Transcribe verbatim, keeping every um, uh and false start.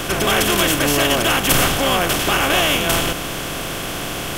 Mais uma especialidade pra conta, parabéns!